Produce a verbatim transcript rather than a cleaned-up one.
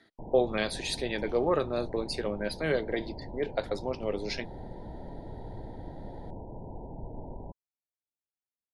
Полное осуществление договора на сбалансированной основе оградит мир от возможного разрушения.